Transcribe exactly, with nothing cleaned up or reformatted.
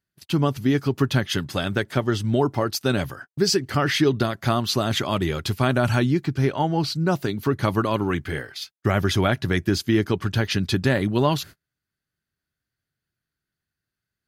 two-month vehicle protection plan that covers more parts than ever. Visit carshield.com slash audio to find out how you could pay almost nothing for covered auto repairs. Drivers who activate this vehicle protection today will also